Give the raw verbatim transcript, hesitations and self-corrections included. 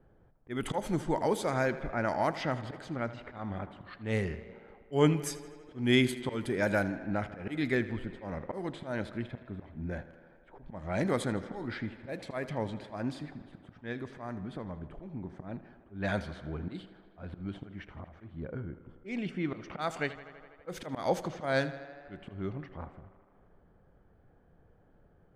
Der Betroffene fuhr außerhalb einer Ortschaft sechsunddreißig Kilometer pro Stunde zu schnell. Und zunächst sollte er dann nach der Regelgeldbuße zweihundert Euro zahlen. Das Gericht hat gesagt, ne, guck mal rein, du hast ja eine Vorgeschichte. Seit zweitausendzwanzig bist du zu schnell gefahren, du bist auch mal betrunken gefahren, du lernst es wohl nicht, also müssen wir die Strafe hier erhöhen. Ähnlich wie beim Strafrecht, öfter mal aufgefallen, führt zur höheren Strafe.